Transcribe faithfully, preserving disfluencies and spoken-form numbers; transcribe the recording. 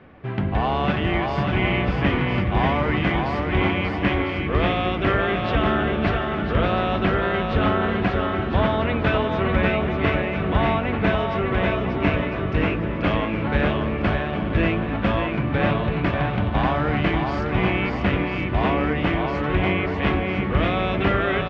Are you sleeping? Are you sleeping? Brother John, Brother John, morning bells are ringing, morning bells are ringing, ding dong bell, ding dong bell. Are you sleeping? Are you sleeping? Brother